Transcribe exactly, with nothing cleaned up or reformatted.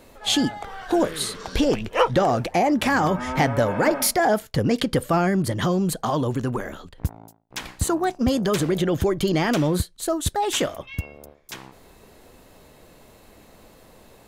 Sheep, horse, pig, dog, and cow had the right stuff to make it to farms and homes all over the world. So what made those original fourteen animals so special?